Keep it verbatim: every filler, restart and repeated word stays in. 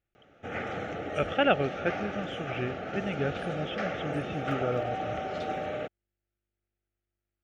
Après la retraite des insurgés, Venegas commence une action décisive à leur encontre.